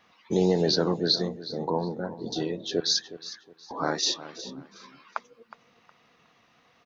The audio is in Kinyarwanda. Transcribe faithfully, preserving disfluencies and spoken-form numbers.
n inyemezabuguzi ni ngombwa igihe cyose uhashye